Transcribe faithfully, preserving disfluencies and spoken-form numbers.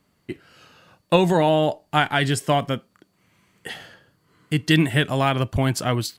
Overall, I, I just thought that it didn't hit a lot of the points I was